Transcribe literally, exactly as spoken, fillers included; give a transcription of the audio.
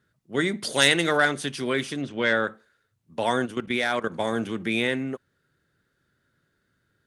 Were you planning around situations where Barnes would be out or Barnes would be in?